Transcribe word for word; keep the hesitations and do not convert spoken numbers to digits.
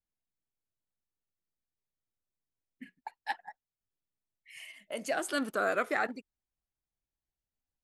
انت اصلا بتعرفي عندك.